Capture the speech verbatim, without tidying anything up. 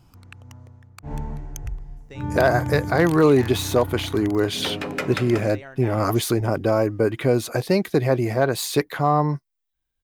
Things I, I I really just selfishly wish that he had, they are you know, now obviously not died, but because I think that had he had a sitcom